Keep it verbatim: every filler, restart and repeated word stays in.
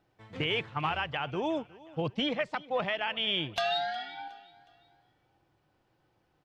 देख हमारा जादू, होती है सबको हैरानी।